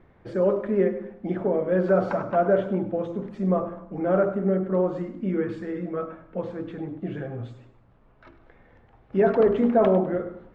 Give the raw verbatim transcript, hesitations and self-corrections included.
se otkrije njihova veza sa tadašnjim postupcima u narativnoj prozi i u esejima posvećenim književnosti. Iako je čitavog